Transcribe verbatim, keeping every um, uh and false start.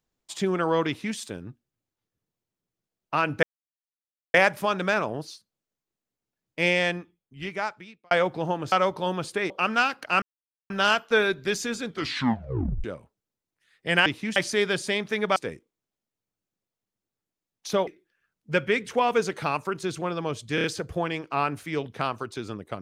two in a row to Houston on bad, bad fundamentals, and you got beat by Oklahoma, not Oklahoma State. I'm not, I'm not the, this isn't the show. And I, I say the same thing about State. So the Big twelve as a conference is one of the most disappointing on-field conferences in the country.